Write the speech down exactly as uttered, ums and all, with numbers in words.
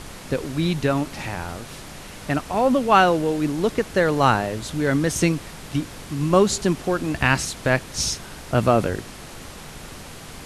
that we don't have. And all the while, when we look at their lives, we are missing the most important aspects of others.